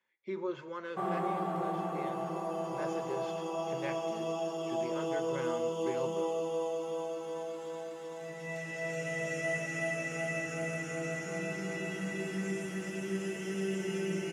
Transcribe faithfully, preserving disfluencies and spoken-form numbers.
He was one of many Wesleyan Methodists connected to the Underground Railroad.